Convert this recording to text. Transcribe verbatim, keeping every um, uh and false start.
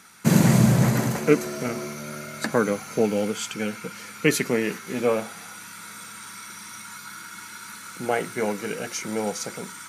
It, uh, it's hard to hold all this together, but basically it uh, might be able to get an extra millisecond